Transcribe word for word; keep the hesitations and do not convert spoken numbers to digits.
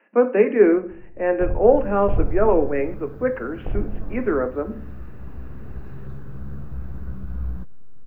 But they do, and an old house of yellow wings of wicker suits either of them.